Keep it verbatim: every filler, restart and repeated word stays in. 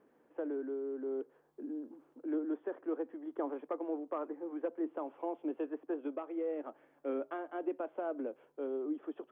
Ça, le, le, le, le, le cercle républicain, enfin, je ne sais pas comment vous, parlez, vous appelez ça en France, mais cette espèce de barrière euh, indépassable, euh, où il faut surtout